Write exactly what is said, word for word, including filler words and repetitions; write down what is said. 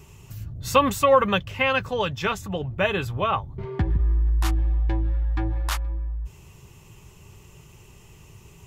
some sort of mechanical adjustable bed as well.